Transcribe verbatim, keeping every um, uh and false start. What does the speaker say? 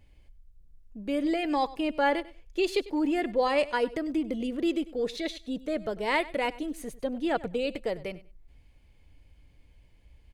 बिरले मौकें पर, किश कूरियर ब्वाय आइटम दी डलीवरी दी कोशश कीते बगैर ट्रैकिंग सिस्टम गी अपडेट करदे न।